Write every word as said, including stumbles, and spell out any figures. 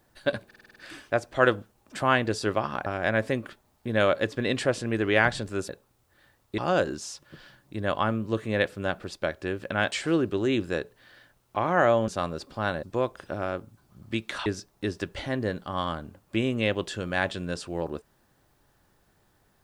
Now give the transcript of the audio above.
That's part of trying to survive. Uh, and I think, you know, it's been interesting to me, the reaction to this, because, you know, I'm looking at it from that perspective, and I truly believe that our own on this planet book uh, because is, is dependent on being able to imagine this world with